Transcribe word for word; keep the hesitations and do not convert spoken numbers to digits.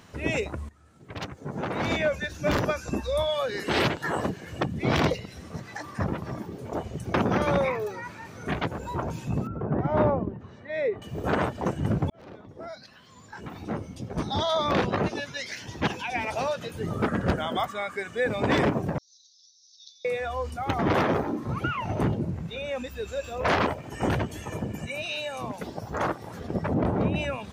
Shit. Damn, this motherfucker's going. Shit. Oh. Oh, shit. What the fuck? Oh, look at this thing. I gotta hold this thing. Nah, my son could have been on this. Hell no. Damn, it's a good though. Damn. Damn.